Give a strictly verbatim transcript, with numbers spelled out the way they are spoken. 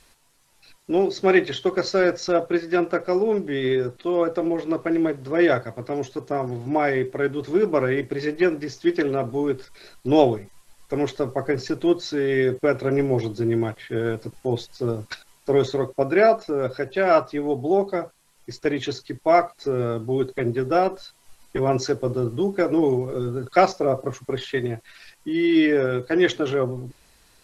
Ну, смотрите, что касается президента Колумбии, то это можно понимать двояко, потому что там в мае пройдут выборы, и президент действительно будет новый. Потому что по Конституции Петро не может занимать этот пост второй срок подряд, хотя от его блока исторический пакт будет кандидат Иван Цепа де Дука, ну, Кастро, прошу прощения. И, конечно же,